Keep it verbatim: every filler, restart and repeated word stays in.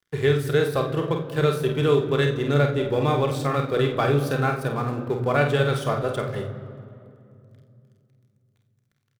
ହିଲ୍ସରେ ଶତ୍ରୁପକ୍ଷର ଶିବିର ଉପରେ ଦିନରାତି ବୋମା ବର୍ଷଣ କରି ବାୟୁସେନା ସେମାନଙ୍କୁ ପରାଜୟର ସ୍ୱାଦ ଚଖାଇଲା ।